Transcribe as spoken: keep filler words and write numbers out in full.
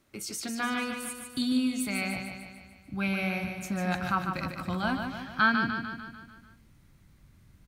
It's just a nice, easy way to have a bit of colour. And